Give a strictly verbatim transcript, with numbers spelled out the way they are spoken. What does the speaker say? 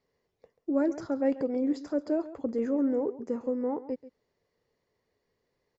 Wall travaille comme illustrateur pour des journaux, des romans et